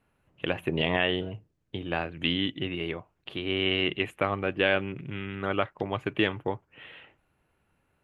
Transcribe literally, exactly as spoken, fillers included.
que las tenían ahí y las vi y dije yo, que esta onda ya no las como hace tiempo.